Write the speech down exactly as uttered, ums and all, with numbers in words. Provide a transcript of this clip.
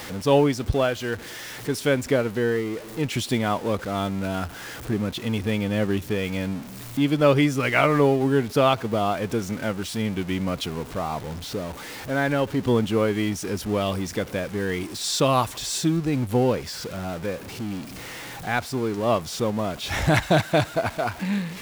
And it's always a pleasure because Fenn's got a very interesting outlook on uh, pretty much anything and everything. And even though he's like, I don't know what we're going to talk about, it doesn't ever seem to be much of a problem. So, and I know people enjoy these as well. He's got that very soft, soothing voice uh, that he absolutely loves so much.